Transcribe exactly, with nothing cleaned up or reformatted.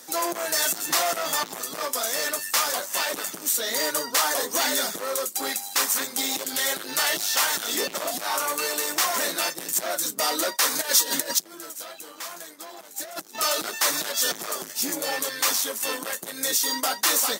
No one else is murder, I'm a lover and a fighter, a fighter, producer and a writer. Give your girl a quick fix and give your man a nice shiner. You know y'all don't really want it, I can tell just by looking at you. That you the type to run and go and tell just by looking at you. You want a mission for recognition by dissing.